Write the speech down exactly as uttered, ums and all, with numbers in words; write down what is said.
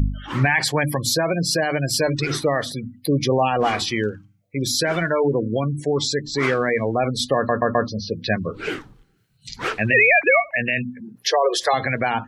Max went from seven and seven and seventeen starts through, through July last year. He was seven and oh with a one point four six E R A and eleven starts in September. And then, and then Charlie was talking about